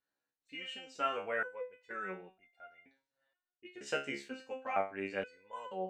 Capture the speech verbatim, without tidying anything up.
Fusion's not aware of what material we'll be cutting. You can set these physical properties as you model,